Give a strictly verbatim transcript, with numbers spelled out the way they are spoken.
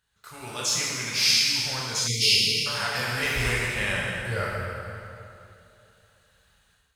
Cool, let's see if we can shoehorn this in. And maybe we can. Yeah.